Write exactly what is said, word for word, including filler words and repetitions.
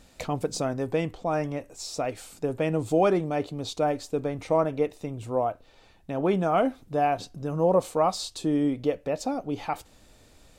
comfort zone. They've been playing it safe. They've been avoiding making mistakes. They've been trying to get things right. Now, we know that in order for us to get better, we have to